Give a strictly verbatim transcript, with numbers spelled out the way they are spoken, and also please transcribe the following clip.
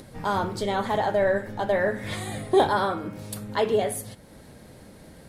Um, Janelle had other, other um, ideas.